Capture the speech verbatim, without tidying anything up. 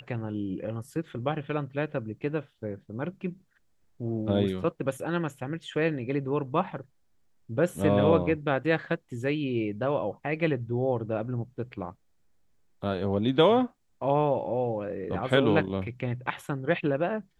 كان ال- انا الصيد في البحر فعلا طلعت قبل كده في في مركب ايوه. واصطدت، بس انا ما استعملتش شويه ان جالي دوار بحر. بس اللي هو جيت اه. بعديها خدت زي دواء او حاجه للدوار ده قبل ما بتطلع. أيوة، هو ليه دواء؟ اه اه، طب عاوز حلو اقول لك والله. كانت احسن رحله بقى.